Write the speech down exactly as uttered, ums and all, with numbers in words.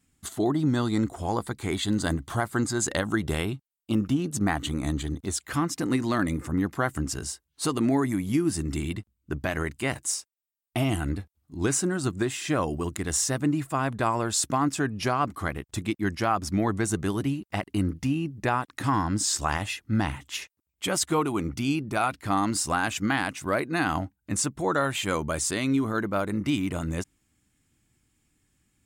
forty million qualifications and preferences every day? Indeed's matching engine is constantly learning from your preferences, so the more you use Indeed, the better it gets. And listeners of this show will get a seventy-five dollars sponsored job credit to get your jobs more visibility at Indeed.com slash match. Just go to Indeed.com slash match right now and support our show by saying you heard about Indeed on this